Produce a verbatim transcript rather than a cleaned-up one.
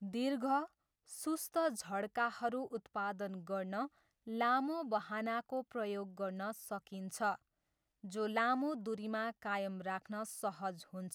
दीर्घ, सुस्त झड्काहरू उत्पादन गर्न लामो बहनाको प्रयोग गर्न सकिन्छ, जो लामो दुरीमा कायम राख्न सहज हुन्छ।